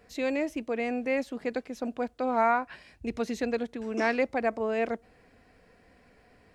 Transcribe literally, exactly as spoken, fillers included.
y por ende sujetos que son puestos a disposición de los tribunales para poder